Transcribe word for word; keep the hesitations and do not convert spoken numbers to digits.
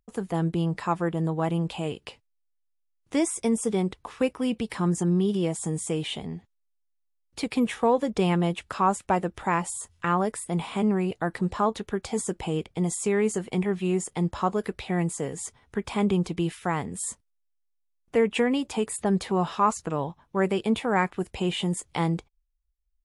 both of them being covered in the wedding cake. This incident quickly becomes a media sensation. To control the damage caused by the press, Alex and Henry are compelled to participate in a series of interviews and public appearances, pretending to be friends. Their journey takes them to a hospital where they interact with patients and